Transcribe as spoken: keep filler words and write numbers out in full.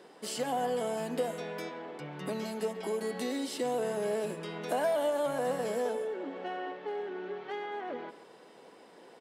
Shalanda ningekurudisha wewe.